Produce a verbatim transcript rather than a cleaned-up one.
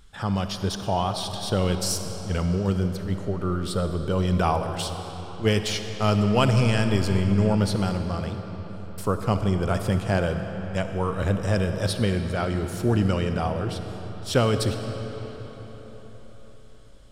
how much this cost. So it's, you know, more than three quarters of a billion dollars, which on the one hand is an enormous amount of money for a company that I think had a net worth, had, had an estimated value of forty million dollars. So it's a